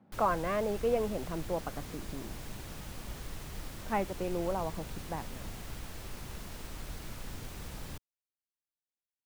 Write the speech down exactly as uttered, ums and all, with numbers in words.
ก่อนหน้านี้ก็ยังเห็นทำตัวปกติอยู่ใครจะไปรู้เราว่าเขาคิดแบบนั้น